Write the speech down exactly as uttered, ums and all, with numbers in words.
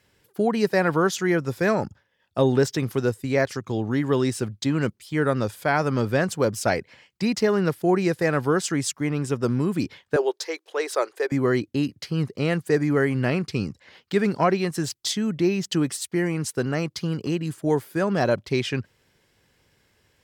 fortieth anniversary of the film. A listing for the theatrical re-release of Dune appeared on the Fathom Events website, detailing the fortieth anniversary screenings of the movie that will take place on February eighteenth and February nineteenth, giving audiences two days to experience the nineteen eighty-four film adaptation